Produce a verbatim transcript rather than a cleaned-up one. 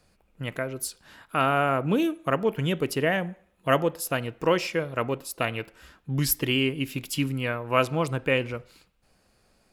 мне кажется. А мы работу не потеряем, работа станет проще, работа станет быстрее, эффективнее. Возможно, опять же,